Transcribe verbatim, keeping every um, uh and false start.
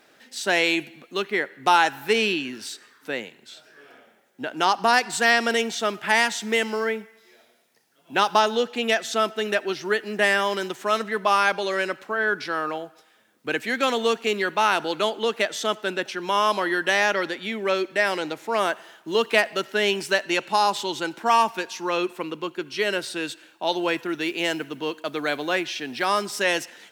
saved, look here, by these things. N- not by examining some past memory, not by looking at something that was written down in the front of your Bible or in a prayer journal. But if you're going to look in your Bible, don't look at something that your mom or your dad or that you wrote down in the front. Look at the things that the apostles and prophets wrote from the book of Genesis all the way through the end of the book of the Revelation. John says,